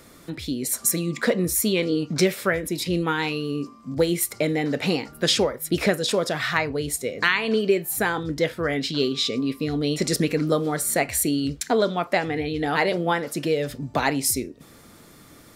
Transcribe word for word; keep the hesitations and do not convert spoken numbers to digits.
piece, so you couldn't see any difference between my waist and then the pants, the shorts, because the shorts are high-waisted. I needed some differentiation, you feel me? To just make it a little more sexy, a little more feminine, you know? I didn't want it to give bodysuit.